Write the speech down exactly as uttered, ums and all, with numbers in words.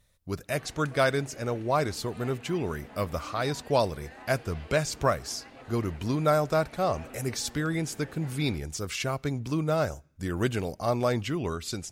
With expert guidance and a wide assortment of jewelry of the highest quality at the best price. Go to Blue Nile dot com and experience the convenience of shopping Blue Nile, the original online jeweler since